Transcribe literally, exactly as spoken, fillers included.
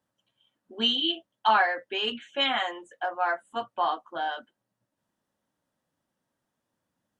We are big fans of our football club.